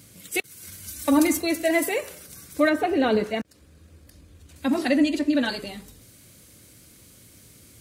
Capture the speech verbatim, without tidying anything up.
अब हम इसको इस तरह से थोड़ा सा हिला लेते हैं। अब हम हरे धनिया की चटनी बना लेते हैं।